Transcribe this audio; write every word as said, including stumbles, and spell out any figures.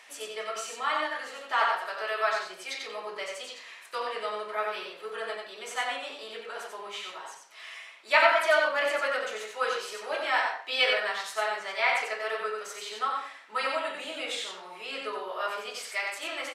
Для максимальных результатов, которые ваши детишки могут достичь в том или ином направлении, выбранном ими самими или с помощью вас. Я бы хотела поговорить об этом чуть позже. Сегодня первое наше с вами занятие, которое будет посвящено моему любимейшему виду физической активности.